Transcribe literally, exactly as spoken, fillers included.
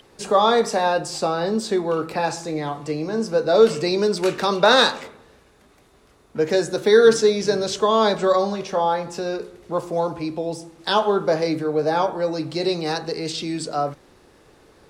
Scribes had sons who were casting out demons, but those demons would come back because the Pharisees and the scribes were only trying to reform people's outward behavior without really getting at the issues of